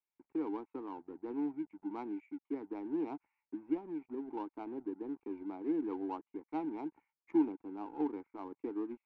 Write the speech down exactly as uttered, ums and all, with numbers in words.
وەسەڵاو دەدەن و هیچ گومانیشی تیادا نییە زیانیش لەو وڵاتانە دەدەن کە ژمارەیە لە وڵاتیەکانیان چوونەتە ناو ئەو ڕێکخراوە تێرۆریست